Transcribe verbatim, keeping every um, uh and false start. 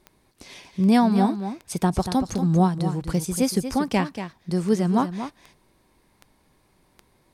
Néanmoins, Néanmoins c'est important, important pour moi de vous préciser ce point car, de vous à moi,